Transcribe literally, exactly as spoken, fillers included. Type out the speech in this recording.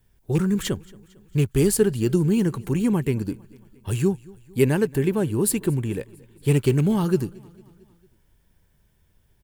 ஒரு நிமிஷம், நீ பேசுறது எதுவுமே எனக்கு புரிய மாட்டேங்குது. ஐயோ, என்னால தெளிவா யோசிக்க முடியல. எனக்கு என்னமோ ஆகுது.